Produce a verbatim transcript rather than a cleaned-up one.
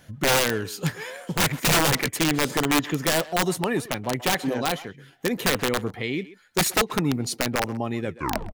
Bears, like they're like a team that's going to reach because they got all this money to spend. Like Jacksonville yeah. last year, they didn't care if they overpaid. They still couldn't even spend all the money that